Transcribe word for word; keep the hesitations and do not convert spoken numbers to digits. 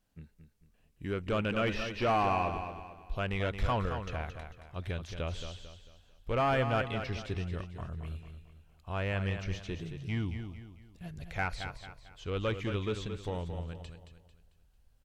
You have done a nice job planning a counterattack against us, but I am not interested in your army. I am interested in you and the castle, so I'd like you to listen for a moment.